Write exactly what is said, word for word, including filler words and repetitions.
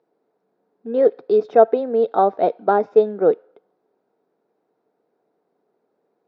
Newt is dropping me off at Bassein Road.